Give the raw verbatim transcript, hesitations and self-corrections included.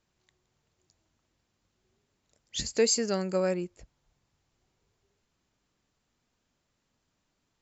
шестой сезон говорит